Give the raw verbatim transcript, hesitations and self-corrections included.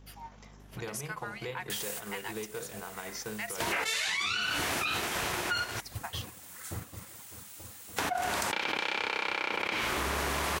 Their main complaint is that unregulated and unlicensed drivers.